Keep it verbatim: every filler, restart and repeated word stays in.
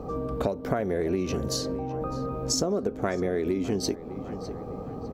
called primary lesions. Some of the primary lesions